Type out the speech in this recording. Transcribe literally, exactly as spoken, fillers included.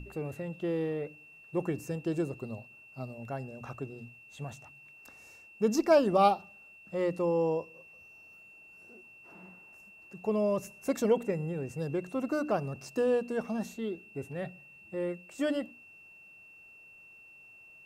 その線形独立線形従属のあの概念を確認しました。で次回は、えー、とこのセクション ろくてんに のですねベクトル空間の規定という話ですね。えー、非常に